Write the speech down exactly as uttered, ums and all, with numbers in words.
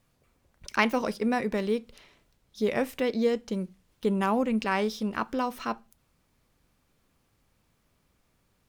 einfach euch immer überlegt, je öfter ihr den, genau den gleichen Ablauf habt,